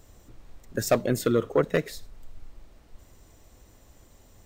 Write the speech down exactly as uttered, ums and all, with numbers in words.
the subinsular cortex,